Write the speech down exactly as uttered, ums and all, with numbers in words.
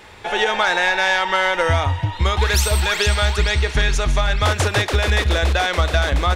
For your mind and I am murderer. Murder this up, live your mind to make you feel so fine. Man, so nickel and nickel and dime a dime. Man,